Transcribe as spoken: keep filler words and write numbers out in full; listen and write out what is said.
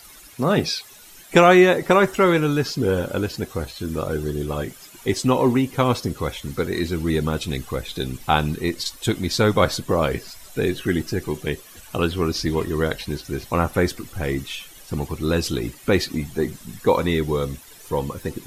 Nice. Can I uh, can I throw in a listener a listener question that I really liked? It's not a recasting question, but it is a reimagining question, and it took me so by surprise that it's really tickled me. And I just want to see what your reaction is to this. On our Facebook page, someone called Leslie, basically they got an earworm from, I think,